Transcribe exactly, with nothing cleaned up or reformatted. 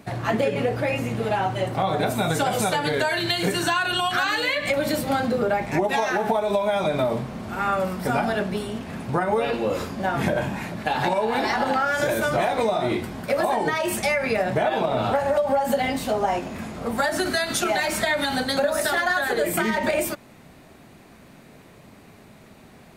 I dated a crazy dude out there. Oh, that's not a so that's not seven thirty niggas is out of Long Island? I mean, it was just one dude. I, what, I part, what part of Long Island though? Um, something with a B. Brentwood? Brentwood. No. Babylon or something? Babylon. It was oh. a nice area. Babylon. Re real residential, like. A residential, yeah. nice area on the niggas. But it was shout out to the side basement.